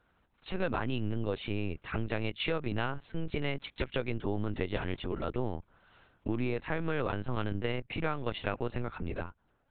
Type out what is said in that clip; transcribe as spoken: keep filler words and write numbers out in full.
책을 많이 읽는 것이 당장의 취업이나 승진에 직접적인 도움은 되지 않을지 몰라도 우리의 삶을 완성하는 데 필요한 것이라고 생각합니다.